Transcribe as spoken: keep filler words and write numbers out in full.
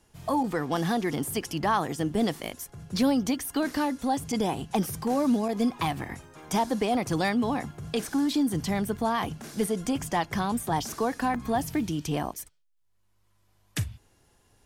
Over one hundred sixty dollars in benefits. Join Dick's Scorecard Plus today and score more than ever. Tap the banner to learn more. Exclusions and terms apply. Visit dix dot com slash scorecard plus for details.